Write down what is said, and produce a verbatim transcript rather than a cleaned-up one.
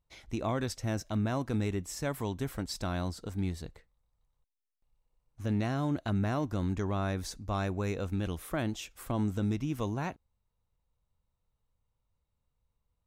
The artist has amalgamated several different styles of music. The noun amalgam derives by way of Middle French from the medieval Latin